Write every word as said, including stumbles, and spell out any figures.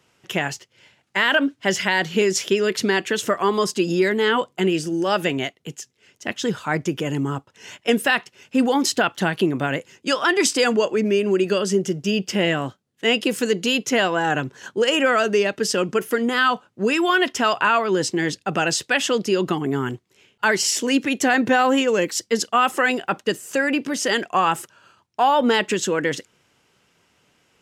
Cast. Adam has had his Helix mattress for almost a year now, and he's loving it. It's it's actually hard to get him up. In fact, he won't stop talking about it. You'll understand what we mean when he goes into detail. Thank you for the detail, Adam, later on the episode. But for now, we want to tell our listeners about a special deal going on. Our Sleepy Time Pal Helix is offering up to thirty percent off all mattress orders